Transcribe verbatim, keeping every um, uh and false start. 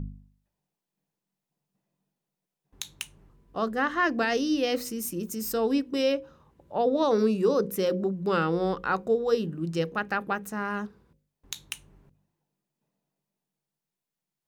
Ọ̀gá àgbà E F C C ti sọ wípé ọwọ́ òun yóò tẹ gbogbo àwọn akówó ìlú jẹ pátápátá.